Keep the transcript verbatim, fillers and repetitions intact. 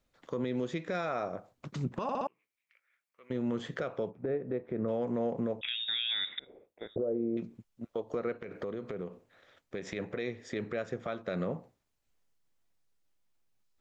Con mi música pop, con mi música pop de, de que no, no, no tengo ahí un poco de repertorio, pero pues siempre, siempre hace falta, ¿no?